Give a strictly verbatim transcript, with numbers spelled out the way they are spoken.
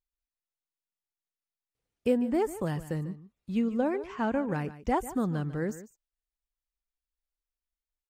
In this lesson, you learned how to write decimal numbers